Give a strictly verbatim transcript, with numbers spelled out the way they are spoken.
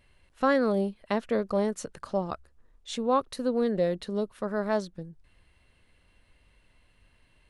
Finally, after a glance at the clock, she walked to the window to look for her husband.